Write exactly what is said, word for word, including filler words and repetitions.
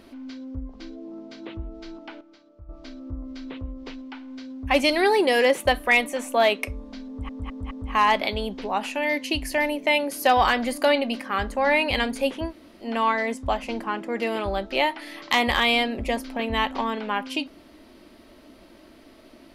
I didn't really notice that Frances, like, had any blush on her cheeks or anything, so I'm just going to be contouring, and I'm taking NARS Blush and Contour Duo in Olympia, and I am just putting that on my cheek.